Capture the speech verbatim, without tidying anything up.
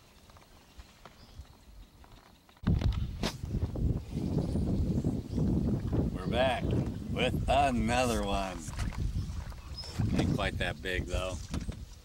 We're back with another one. Ain't quite that big though.